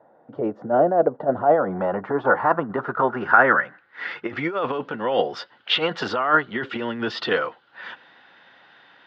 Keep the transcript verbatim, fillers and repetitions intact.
Indicates nine out of ten hiring managers are having difficulty hiring. If you have open roles, chances are you're feeling this too.